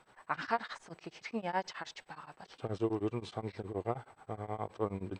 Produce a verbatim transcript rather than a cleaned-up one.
анхаарах асуудлыг хэрхэн яаж харж байгаа бол. За зөв ер нь санал нэг байгаа. Аа одоо